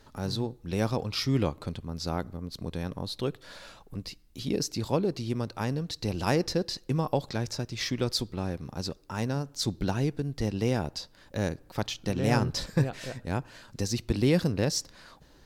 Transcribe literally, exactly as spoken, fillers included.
Also Lehrer und Schüler, könnte man sagen, wenn man es modern ausdrückt. Und hier ist die Rolle, die jemand einnimmt, der leitet, immer auch gleichzeitig Schüler zu bleiben. Also einer zu bleiben, der lehrt, äh, Quatsch, der lernt, lernt. Ja, ja. Ja, der sich belehren lässt.